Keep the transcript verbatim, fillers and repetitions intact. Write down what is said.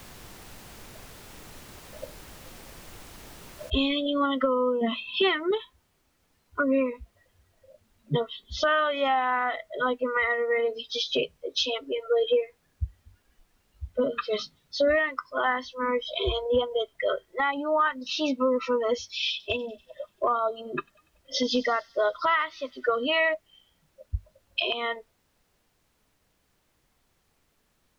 And you want to go to him over here. No, so yeah, like in my other video, you just take the champion blade here. But just so we're in class merge and the undead goat. Now you want the cheeseburger for this, and well, you since you got the class, you have to go here and